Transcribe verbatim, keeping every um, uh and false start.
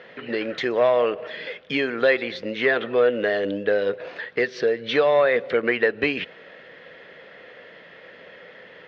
Evening to all you ladies and gentlemen, and uh, it's a joy for me to be